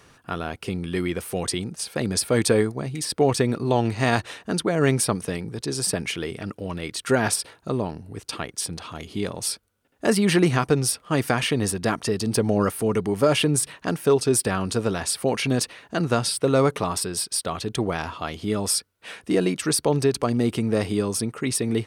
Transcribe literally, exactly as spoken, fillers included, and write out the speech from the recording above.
a la King Louis the fourteenth's famous photo where he's sporting long hair and wearing something that is essentially an ornate dress, along with tights and high heels. As usually happens, high fashion is adapted into more affordable versions and filters down to the less fortunate, and thus the lower classes started to wear high heels. The elite responded by making their heels increasingly